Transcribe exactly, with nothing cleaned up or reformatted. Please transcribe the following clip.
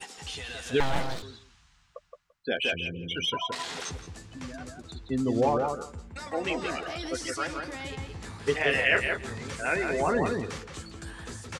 in the water. Only it had everything. I didn't even want it.